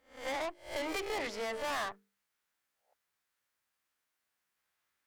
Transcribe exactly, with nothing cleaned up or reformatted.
Şimdi göreceğiz ha.